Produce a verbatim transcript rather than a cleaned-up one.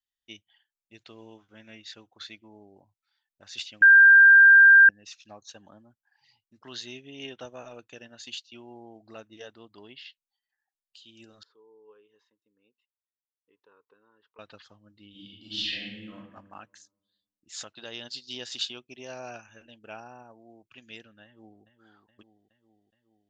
E eu tô vendo aí se eu consigo assistir um nesse final de semana. Inclusive, eu tava querendo assistir o Gladiador dois, que lançou aí recentemente. Ele tá até nas plataformas de streaming, na Max. Só que daí, antes de assistir, eu queria relembrar o primeiro, né? O, o, o, o